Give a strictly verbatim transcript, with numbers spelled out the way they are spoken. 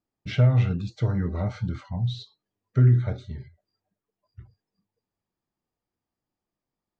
Une charge d'historiographe de France, peu lucrative.